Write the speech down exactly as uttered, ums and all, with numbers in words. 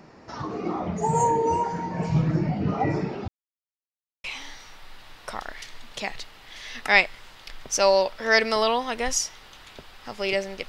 Car. Cat. Alright. So, hurt him a little, I guess. Hopefully he doesn't get